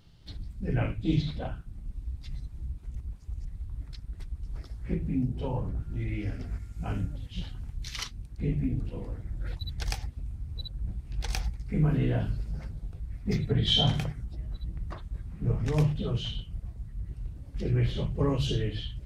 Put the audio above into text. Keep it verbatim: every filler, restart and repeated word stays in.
del artista. ¿Qué pintor, dirían antes? ¿Qué pintor? ¿Qué manera de expresar los rostros de nuestros próceres